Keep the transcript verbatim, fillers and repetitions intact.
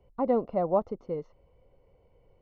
I don't care what it is.